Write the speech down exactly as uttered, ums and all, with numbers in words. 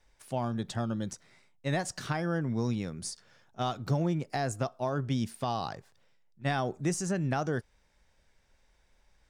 farm to tournaments, and that's Kyren Williams uh, going as the R B five. Now, this is another